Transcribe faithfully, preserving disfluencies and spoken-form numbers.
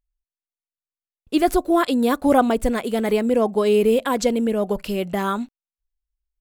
Ithatũ kwa inya kura maita na igana rĩa mĩrongo ĩrĩ, anja nĩ mĩrongo kenda.